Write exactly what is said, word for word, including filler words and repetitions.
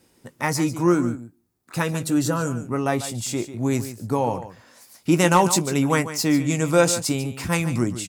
as he grew, came into his own relationship with God. He then ultimately went to university in Cambridge,